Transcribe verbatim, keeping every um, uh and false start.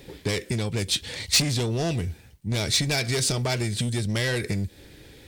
that you know that she's your woman. Now she's not just somebody that you just married and